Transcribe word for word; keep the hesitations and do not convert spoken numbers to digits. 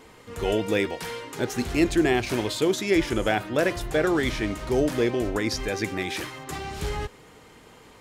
Gold Label. That's the International Association of Athletics Federation Gold Label race designation.